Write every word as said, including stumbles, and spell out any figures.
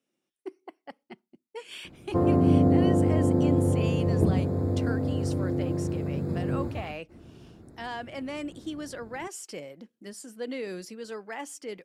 That is as insane as like turkeys for Thanksgiving, but okay. Um, and then he was arrested. This is the news. He was arrested